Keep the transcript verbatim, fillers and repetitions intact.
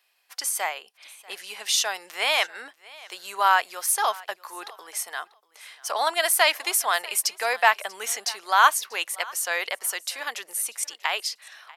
to say if you have shown them that you are yourself a good listener. So all I'm going to say for this one is to go back and listen to last week's episode, episode two hundred sixty-eight,